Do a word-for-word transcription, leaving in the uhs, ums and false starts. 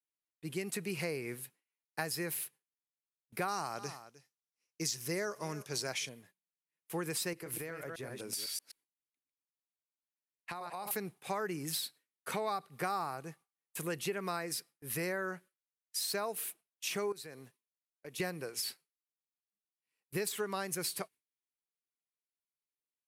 begin to behave as if God is their own possession for the sake of their agendas. How often parties co-opt God to legitimize their self-chosen agendas. This reminds us to